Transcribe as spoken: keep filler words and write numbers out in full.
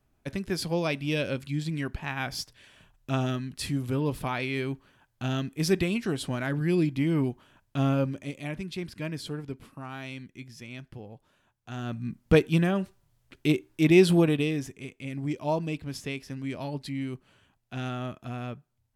I think this whole idea of using your past um, to vilify you um, is a dangerous one. I really do. Um, and, and I think James Gunn is sort of the prime example. Um, but, you know, it it is what it is. It, and we all make mistakes, and we all do uh, uh,